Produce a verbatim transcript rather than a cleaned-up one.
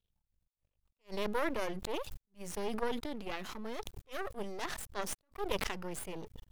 কেলেবৰ দলটোৱে বিজয়ী গ'লটো দিয়াৰ সময়ত তেওঁৰ উল্লাস স্পষ্টকৈ দেখা গৈছিল।